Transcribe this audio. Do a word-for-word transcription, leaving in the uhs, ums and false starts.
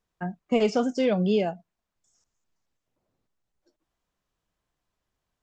可以说是最容易的。